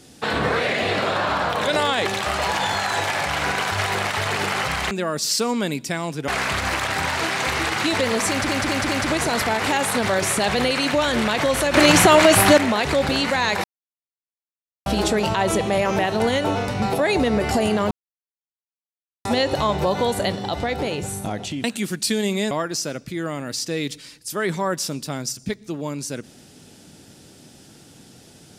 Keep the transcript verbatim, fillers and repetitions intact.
Good night. There are so many talented artists. You've been listening to, to, to, to Big Songs Podcast number seven eighty-one. Michael's opening song was the Michael B. Rag, featuring Isaac May on mandolin, Freeman McLean on Smith on vocals and upright bass. Our chief. Thank you for tuning in. Artists that appear on our stage, it's very hard sometimes to pick the ones that